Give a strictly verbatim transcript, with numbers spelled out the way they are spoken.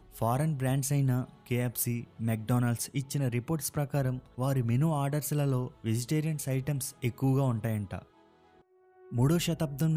Foreign brands అయిన KFC, McDonald's ఇచ్చిన reports ప్రకారం వారి మెనూ ఆర్డర్స్లలో వెజిటేరియన్స్ ఐటమ్స్ ఎక్కువగా ఉంటాయంట. మూడో శతాబ్దం